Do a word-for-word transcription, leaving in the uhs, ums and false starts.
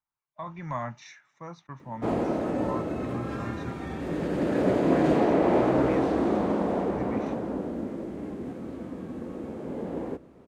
Augie March first performance was in concert at the French Maurice exhibition.